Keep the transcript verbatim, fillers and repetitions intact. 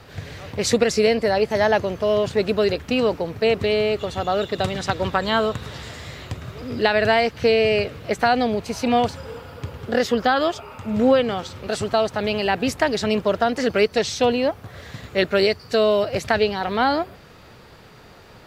Es su presidente, David Ayala, con todo su equipo directivo, con Pepe, con Salvador, que también nos ha acompañado. La verdad es que está dando muchísimos resultados, buenos resultados también en la pista, que son importantes. El proyecto es sólido, el proyecto está bien armado.